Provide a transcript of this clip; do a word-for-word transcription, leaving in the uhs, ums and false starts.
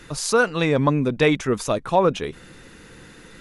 are certainly among the data of psychology.